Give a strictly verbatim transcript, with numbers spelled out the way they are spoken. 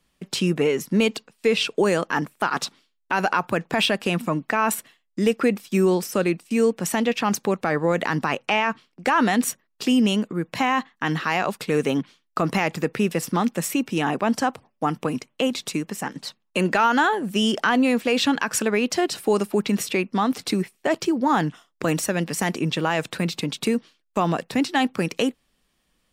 tubers, meat, fish, oil, and fat. Other upward pressure came from gas, liquid fuel, solid fuel, passenger transport by road and by air, garments, cleaning, repair, and hire of clothing. Compared to the previous month, the C P I went up one point eight two percent. In Ghana, the annual inflation accelerated for the fourteenth straight month to thirty-one point seven percent in July of twenty twenty-two from twenty-nine point eight percent